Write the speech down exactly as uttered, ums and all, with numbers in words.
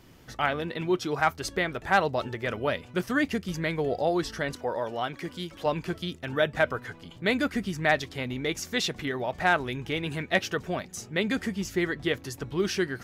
island in which you'll have to spam the paddle button to get away. The three cookies Mango will always transport are Lime Cookie, Plum Cookie, and Red Pepper Cookie. Mango Cookie's magic candy makes fish appear while paddling, gaining him extra points. Mango Cookie's favorite gift is the blue sugar